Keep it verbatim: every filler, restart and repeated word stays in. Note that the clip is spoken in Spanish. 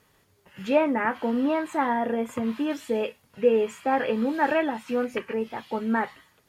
Jenna comienza a resentirse de estar en una relación secreta con Matty.